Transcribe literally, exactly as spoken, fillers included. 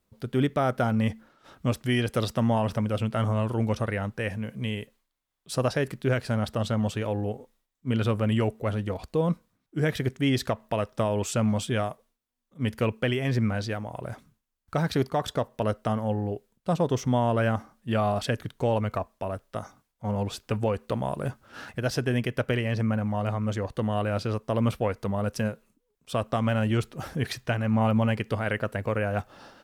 Mutta ylipäätään niin noista viisisataa maalista, mitä se nyt N H L-runkosarja on tehnyt, niin sata seitsemänkymmentäyhdeksän näistä on semmoisia ollut, millä se on vennyt joukkueensa johtoon. yhdeksänkymmentäviisi kappaletta on ollut semmoisia, mitkä on ollut pelin ensimmäisiä maaleja. kahdeksankymmentäkaksi kappaletta on ollut tasoitusmaaleja ja seitsemänkymmentäkolme kappaletta on ollut sitten voittomaaleja. Ja tässä tietenkin, että pelin ensimmäinen maalihan on myös johtomaali ja se saattaa olla myös voittomaali, että se saattaa mennä just yksittäinen maali monenkin tuohon eri kategoriaan ja